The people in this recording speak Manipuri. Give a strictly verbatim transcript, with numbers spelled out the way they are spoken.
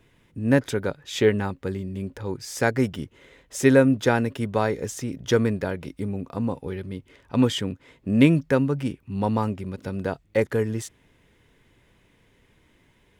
ꯅꯠꯇ꯭ꯔꯒ ꯁꯤꯔꯅꯥꯄꯜꯂꯤ ꯅꯤꯡꯊꯧ ꯁꯥꯒꯩꯒꯤ ꯁꯤꯂꯝ ꯖꯥꯅꯀꯤ ꯕꯥꯏ ꯑꯁꯤ ꯖꯃꯤꯟꯗꯥꯔꯒꯤ ꯏꯃꯨꯡ ꯑꯃ ꯑꯣꯏꯔꯝꯃꯤ ꯑꯃꯁꯨꯡ ꯅꯤꯡꯇꯝꯕꯒꯤ ꯃꯃꯥꯡꯒꯤ ꯃꯇꯝꯗ ꯑꯦꯀꯔ ꯂꯤꯁꯤꯡ